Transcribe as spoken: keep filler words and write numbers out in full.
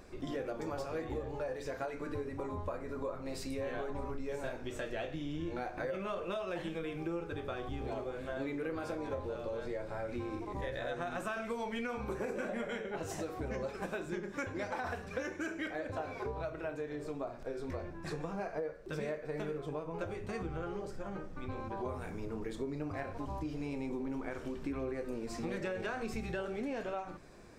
Iya, tapi masalahnya gue enggak ada sekali gue tiba-tiba lupa gitu, gue amnesia, ya, gue nyuruh dia nggak bisa jadi. Nggak, ayo. Lo lo lagi ngelindur tadi pagi gimana? Ngelindurnya masa minta botol sih ya kali. Eh, Hasan gue mau minum. Astagfirullahaladzim. Nggak ada. Ayo San, nggak beneran serius sumpah. Ayo sumpah. Sumpah nggak? Ayo. Tapi, saya saya minum sumpah bang. Tapi tapi beneran lo sekarang minum? Gue nggak minum, Riz. Gue minum air putih nih, nih gue minum air putih lo lihat nih isinya. Enggak, jangan-jangan isi di dalam ini adalah